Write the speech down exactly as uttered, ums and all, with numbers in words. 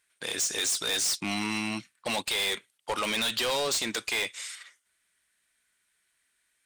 Es, es, es mm, como que, por lo menos yo siento que